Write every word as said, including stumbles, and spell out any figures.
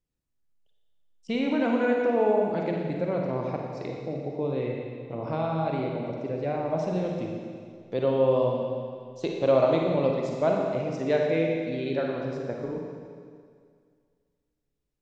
Sí, bueno, es un evento al que nos invitaron a trabajar, sí, es como un poco de trabajar y de compartir allá, va a ser divertido. Pero sí, pero para mí como lo principal es ese viaje y ir a conocer Santa Cruz.